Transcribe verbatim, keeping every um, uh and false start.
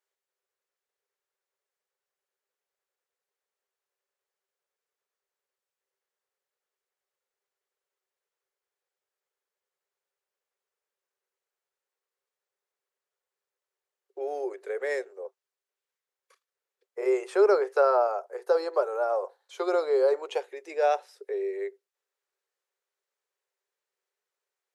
Uy, tremendo. Eh, yo creo que está, está bien valorado. Yo creo que hay muchas críticas eh,